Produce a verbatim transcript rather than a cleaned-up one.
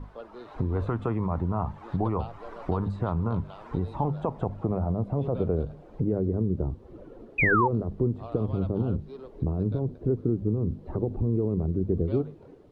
이 예술적인 말이나 모욕, 원치 않는 이 성적 접근을 하는 상사들을 이야기합니다. 어, 이런 나쁜 직장 상사는 만성 스트레스를 주는 작업 환경을 만들게 되고